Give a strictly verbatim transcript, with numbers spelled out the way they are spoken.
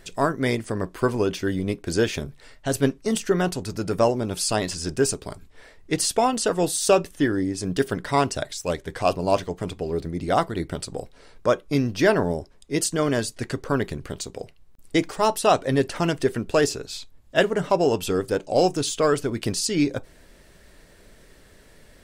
which aren't made from a privileged or unique position, has been instrumental to the development of science as a discipline. It's spawned several sub-theories in different contexts, like the cosmological principle or the mediocrity principle, but in general, it's known as the Copernican principle. It crops up in a ton of different places. Edwin Hubble observed that all of the stars that we can see